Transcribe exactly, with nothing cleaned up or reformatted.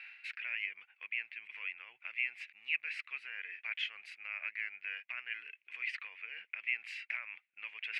z krajem objętym wojną, a więc nie bez kozery, patrząc na agendę panel wojskowy, a więc tam nowoczesne